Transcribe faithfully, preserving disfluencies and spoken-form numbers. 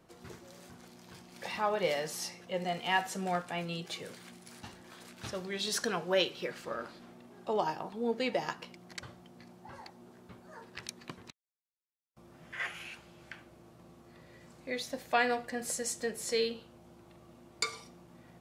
how it is and then add some more if I need to. So we're just going to wait here for a while. We'll be back. Here's the final consistency.